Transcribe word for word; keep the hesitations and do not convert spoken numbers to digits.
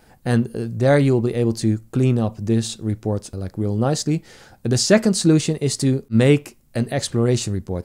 And uh, there you'll be able to clean up this report uh, like real nicely. Uh, the second solution is to make an exploration report.